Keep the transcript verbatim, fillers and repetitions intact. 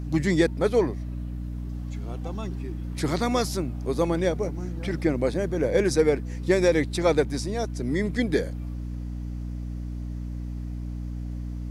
Gücün yetmez olur. Çıkartamam ki. Çıkartamazsın. O zaman ne yapar? Türkiye'nin başına böyle eli sever yenerek çıkartırsın yatsın. Mümkün değil.